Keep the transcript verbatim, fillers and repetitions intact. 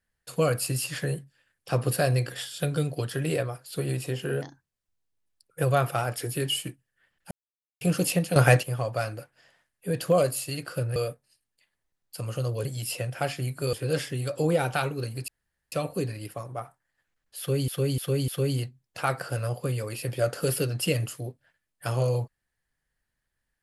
土耳其其实它不在那个申根国之列嘛，所以其实没有办法直接去。听说签证还挺好办的，因为土耳其可能怎么说呢？我以前它是一个，我觉得是一个欧亚大陆的一个交汇的地方吧，所以所以所以所以它可能会有一些比较特色的建筑，然后